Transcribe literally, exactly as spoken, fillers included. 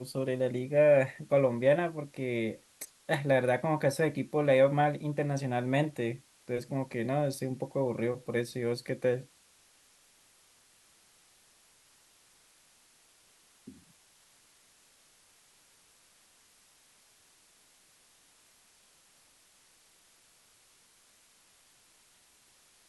sobre la liga colombiana porque eh, la verdad como que a ese equipo le ha ido mal internacionalmente. Entonces como que no, estoy un poco aburrido por eso. ¿Y vos qué tal?